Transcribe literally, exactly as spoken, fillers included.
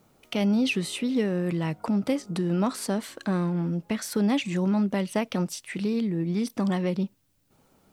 Cani, je suis euh, la comtesse de Morsoff, un personnage du roman de Balzac intitulé « Le lys dans la vallée ».